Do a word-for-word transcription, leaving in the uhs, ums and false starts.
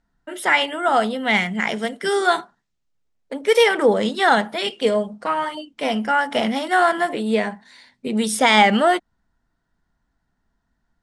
Cũng say nữa rồi nhưng mà lại vẫn cứ vẫn cứ theo đuổi nhờ, thấy kiểu coi càng coi càng thấy nó nó bị à, bị bị xàm á.